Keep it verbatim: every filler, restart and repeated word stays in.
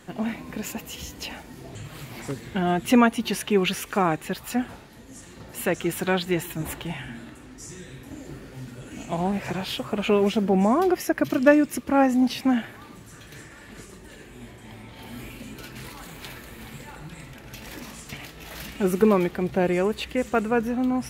Ой, красотища. Тематические уже скатерти. Всякие рождественские. Ой, хорошо, хорошо. Уже бумага всякая продается праздничная. С гномиком тарелочки по два девяносто.